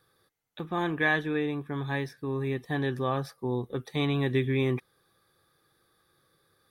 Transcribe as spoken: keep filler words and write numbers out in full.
Upon graduating from high school he attended law school, obtaining a degree in